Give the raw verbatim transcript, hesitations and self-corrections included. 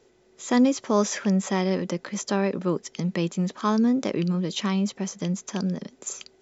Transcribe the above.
Sunday's polls coincided with the historic vote in Beijing's parliament that removed the Chinese president's term limits